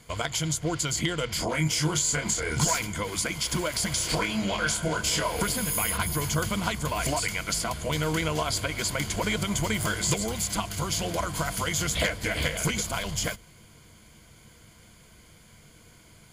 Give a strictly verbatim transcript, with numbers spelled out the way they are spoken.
of Action Sports is here to drench your senses. Grindco's H two X Extreme Water Sports Show, presented by HydroTurf and Hydrolite. Flooding into South Point Arena, Las Vegas, May twentieth and twenty-first. The world's top personal watercraft racers head-to-head. Freestyle jet.